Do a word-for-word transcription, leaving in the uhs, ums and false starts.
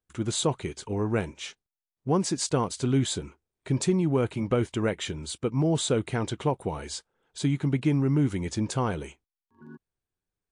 with a socket or a wrench. Once it starts to loosen, continue working both directions but more so counterclockwise, so you can begin removing it entirely.